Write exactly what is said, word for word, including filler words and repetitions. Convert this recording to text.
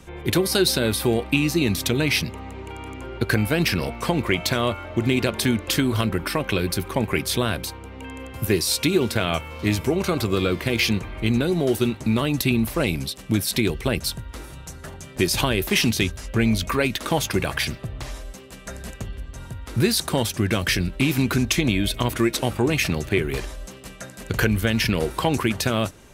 It also serves for easy installation. A conventional concrete tower would need up to two hundred truckloads of concrete slabs. This steel tower is brought onto the location in no more than nineteen frames with steel plates. This high efficiency brings great cost reduction. This cost reduction even continues after its operational period. A conventional concrete tower